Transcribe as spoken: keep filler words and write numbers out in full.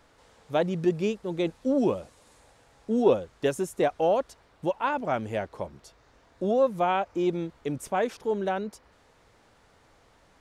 war die Begegnung in Ur. Ur, das ist der Ort, wo Abraham herkommt. Ur war eben im Zweistromland